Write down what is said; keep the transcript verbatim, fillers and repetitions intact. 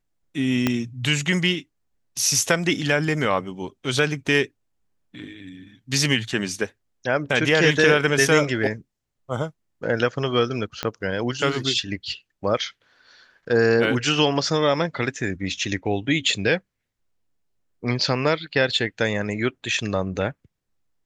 e, düzgün bir sistemde ilerlemiyor abi bu. Özellikle e, bizim ülkemizde. Yani Ha, diğer Türkiye'de ülkelerde dediğin mesela o- gibi, Aha, ben lafını böldüm de kusura bakma. Yani ucuz tabii bu. işçilik var. Ee, Evet. Ucuz olmasına rağmen kaliteli bir işçilik olduğu için de insanlar gerçekten yani yurt dışından da